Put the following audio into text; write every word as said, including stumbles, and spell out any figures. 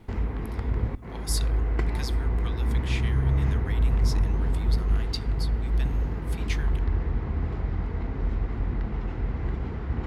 Also, because of our prolific sharing in the ratings and reviews on iTunes, we've been featured